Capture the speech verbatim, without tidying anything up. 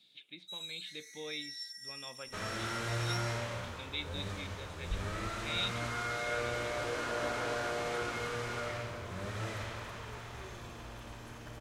principalmente depois de uma nova então desde dois mil e dezessete